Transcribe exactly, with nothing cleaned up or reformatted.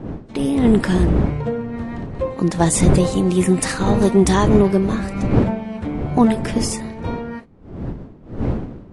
stehlen können. Und was hätte ich in diesen traurigen Tagen nur gemacht? Ohne Küsse.